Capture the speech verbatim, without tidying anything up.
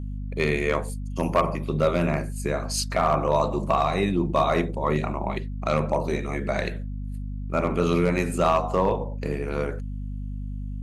e sono partito da Venezia, scalo a Dubai, Dubai poi a Hanoi, aeroporto di Hanoi Bay. Era un viaggio organizzato e